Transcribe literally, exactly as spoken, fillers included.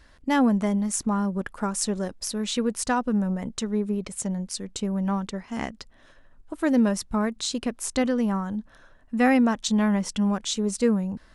Now and then a smile would cross her lips, or she would stop a moment to reread a sentence or two and nod her head. But for the most part she kept steadily on, very much in earnest in what she was doing.